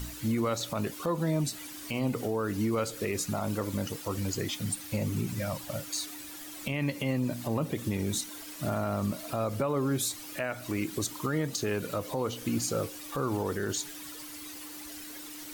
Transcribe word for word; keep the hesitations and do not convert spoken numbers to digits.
U S-funded programs and or U S-based non-governmental organizations and media outlets. And in Olympic news, um, a Belarus athlete was granted a Polish visa per Reuters.